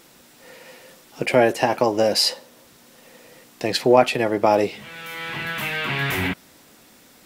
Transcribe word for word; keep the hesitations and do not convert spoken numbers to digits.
I'll try to tackle this. Thanks for watching, everybody.